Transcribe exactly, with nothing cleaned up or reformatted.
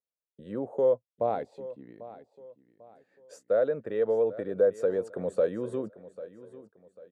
Юхо Пасекиеве. Сталин требовал передать Советскому Союзу